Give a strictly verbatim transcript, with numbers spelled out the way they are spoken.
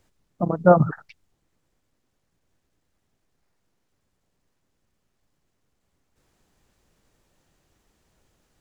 तो मतलब